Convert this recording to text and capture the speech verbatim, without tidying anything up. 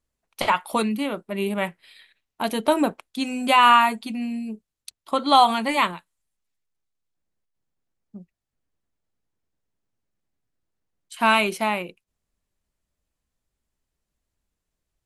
จากคนที่แบบอันนี้ใช่ไหมอาจจะต้องแบบกินยากินทดลองอะไรทุกอย่างอ่ะใช่ใช่